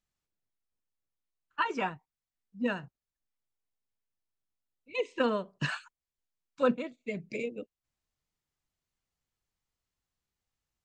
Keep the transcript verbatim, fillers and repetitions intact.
Ah, ya, ya. Eso, ponerse pedo.